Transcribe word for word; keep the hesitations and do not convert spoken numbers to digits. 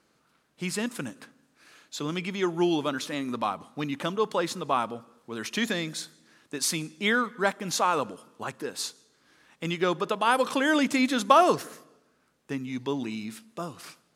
He's infinite. So let me give you a rule of understanding the Bible. When you come to a place in the Bible where there's two things that seem irreconcilable, like this, and you go, but the Bible clearly teaches both, then you believe both.